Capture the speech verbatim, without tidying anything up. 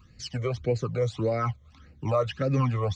que Deus possa abençoar o lado de cada um de vocês.